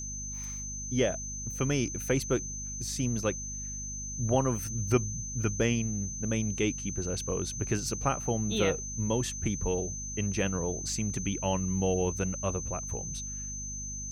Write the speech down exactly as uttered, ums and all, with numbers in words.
Yeah, for me, Facebook seems like one of the the main the main gatekeepers, I suppose, because it's a platform that yeah. most people in general seem to be on more than other platforms.